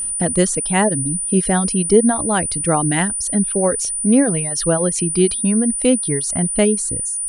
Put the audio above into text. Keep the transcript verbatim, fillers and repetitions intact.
At this academy, he found he did not like to draw maps and forts nearly as well as he did human figures and faces.